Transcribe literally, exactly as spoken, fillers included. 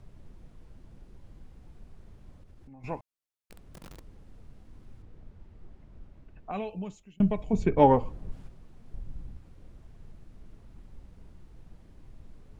Genre. Alors, moi, ce que j'aime pas trop, c'est horreur.